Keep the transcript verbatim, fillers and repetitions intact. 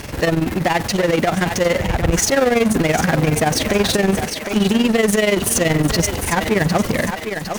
them back to where they don't have to have any steroids and they don't have any exacerbations, E D visits, and just happier and healthier. Happier and healthier.